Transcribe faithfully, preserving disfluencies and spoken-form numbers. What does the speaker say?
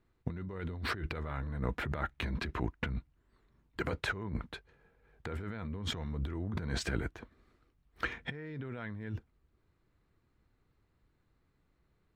Och nu började hon skjuta vagnen upp för backen till porten. Det var tungt. Därför vände hon sig om och drog den istället. Hej då, Ragnhild.